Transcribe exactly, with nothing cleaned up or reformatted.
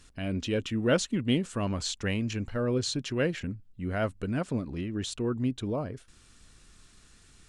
And yet you rescued me from a strange and perilous situation. You have benevolently restored me to life.